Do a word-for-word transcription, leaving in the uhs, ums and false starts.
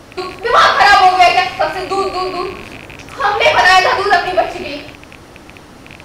दिमाग खराब हो गया क्या? सबसे दूध दूध दूध हमने बनाया था दूध अपनी बच्ची के लिए।